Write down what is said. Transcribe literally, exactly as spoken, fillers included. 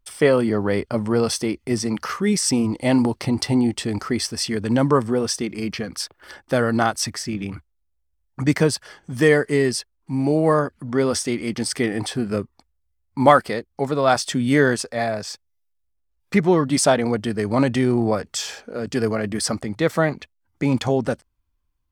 failure rate of real estate is increasing and will continue to increase this year. The number of real estate agents that are not succeeding, because there is more real estate agents getting into the market over the last two years as people are deciding what do they want to do, what uh, do they want to do something different, being told that